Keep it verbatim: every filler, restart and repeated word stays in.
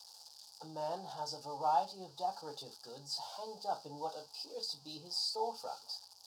The man has a variety of decorative goods hanged up in what appears to be his storefront.